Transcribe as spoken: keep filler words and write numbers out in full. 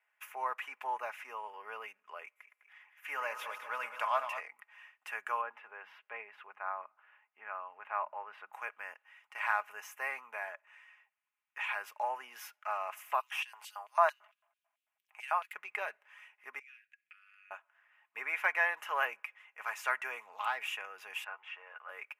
for people that feel really, like, feel that it's, like, really daunting to go into this space without, you know, without all this equipment, to have this thing that has all these uh, functions in one, you know, it could be good. It could be good. Uh, maybe if I get into, like, if I start doing live shows or some shit, like,